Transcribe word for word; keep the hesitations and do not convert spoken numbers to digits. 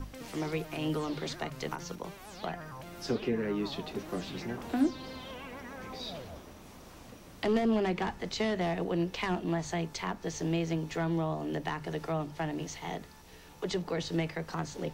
from every angle and perspective possible. But it's okay that I used your toothbrush, isn't it? Mm-hmm. Thanks. And then when I got the chair there, it wouldn't count unless I tapped this amazing drum roll in the back of the girl in front of me's head, which of course would make her constantly